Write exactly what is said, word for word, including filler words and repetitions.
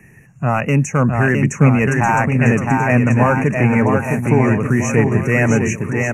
Uh, interim period uh, between the attack and, it, and the market being able to fully appreciate the damage